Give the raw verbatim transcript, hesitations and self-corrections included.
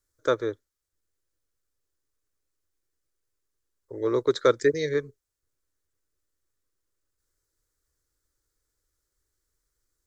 था फिर? वो लोग कुछ करते नहीं है फिर?